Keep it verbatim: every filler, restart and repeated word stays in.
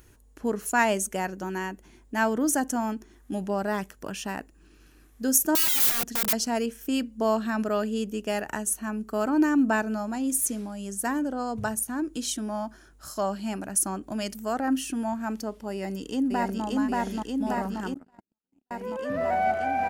پرفیض گرداند. نوروزتان مبارک باشد. دوستان مطرب شریفی با همراهی دیگر از همکارانم برنامه سیمای زند را به سمع شما خواهم رساند. امیدوارم شما هم تا پایان این برنامه این برنامه این برنامه